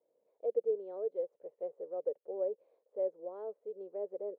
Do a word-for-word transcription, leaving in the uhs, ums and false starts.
Epidemiologist Professor Robert Boy says while Sydney residents